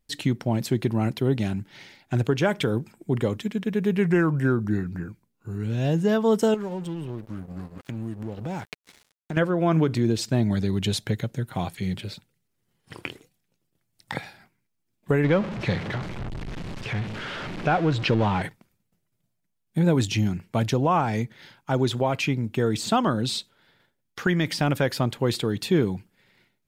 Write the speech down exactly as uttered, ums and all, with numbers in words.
cue point so we could run it through it again. And the projector would go, and we'd roll back. And everyone would do this thing where they would just pick up their coffee and just, ready to go? Okay, coffee. Okay. That was July. Maybe that was June. By July, I was watching Gary Summers pre-mix sound effects on Toy Story two.